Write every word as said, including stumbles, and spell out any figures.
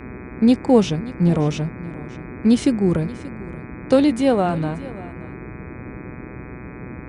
Ни кожа, ни рожа, ни фигуры. То ли дело она.